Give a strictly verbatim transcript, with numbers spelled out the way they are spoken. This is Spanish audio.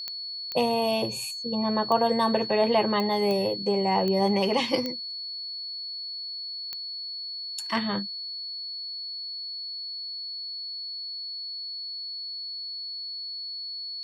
Eh, sí, no me acuerdo el nombre, pero es la hermana de, de la viuda negra. Ajá.